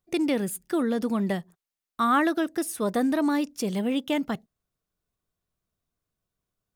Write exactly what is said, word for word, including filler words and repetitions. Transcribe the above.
ത്തിന്റെ റിസ്ക് ഉള്ളതുകൊണ്ട് ആളുകൾക്ക് സ്വതന്ത്രമായി ചെലവഴിക്കാൻ പറ്റ